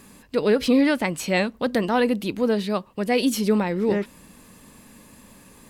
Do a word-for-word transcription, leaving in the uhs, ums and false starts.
就我就平时就攒钱，我等到了一个底部的时候，我再一起就买入。